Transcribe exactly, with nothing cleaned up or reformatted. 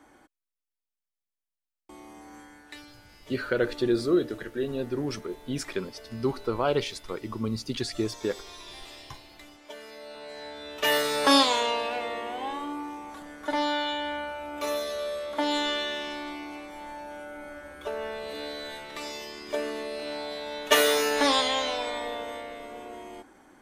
Их характеризует укрепление дружбы, искренность, дух товарищества и гуманистический аспект.